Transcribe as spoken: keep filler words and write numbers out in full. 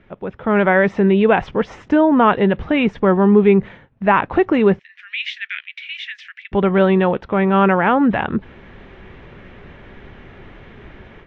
with coronavirus in the U S. We're still not in a place where we're moving that quickly with information about mutations for people to really know what's going on around them.